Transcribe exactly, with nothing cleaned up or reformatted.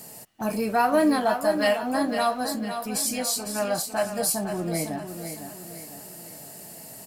Arribaven a la taverna noves notícies sobre l'estat de Sangonera.